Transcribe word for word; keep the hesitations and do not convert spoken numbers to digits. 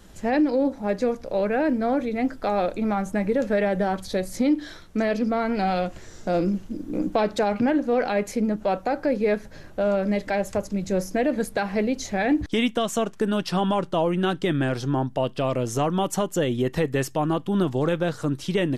Ցեն ու հաջորդ օրը նոր իրենք իմ անձնագիրը վերադարձրեցին մերժման պատճառն էլ, որ այցի նպատակը եւ ներկայացված միջոցները վստահելի չեն։ Երիտասարդ կնոջ համար տարօրինակ է մերժման պատճառը, զարմացած է, եթե դեսպանատունը որևէ խնդիր է